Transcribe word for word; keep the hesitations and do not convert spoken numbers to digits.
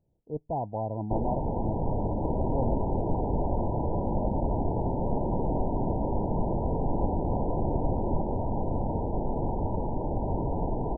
epävarma markkinointi.